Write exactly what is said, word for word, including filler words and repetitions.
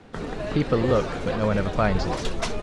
People look, but no one ever finds it.